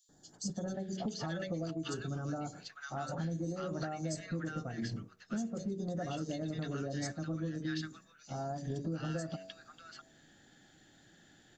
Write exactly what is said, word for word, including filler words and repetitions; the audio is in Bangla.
সেখানটা কি খুব ভালো প্রোভাইড দিচ্ছে, মানে আমরা ওখানে গেলে ওটা আমরা এক্সপ্লোর করতে পারি। হ্যাঁ, সত্যি তুমি এটা ভালো জায়গার কথা বললে। আমি আশা করবো যদি যেহেতু এখন